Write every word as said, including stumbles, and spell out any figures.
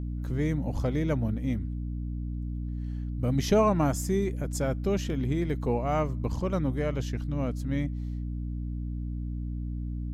עוקבים או חלילה מונעים. במישור המעשי, הצעתו של היא לקוראיו בכל הנוגע לשכנוע עצמי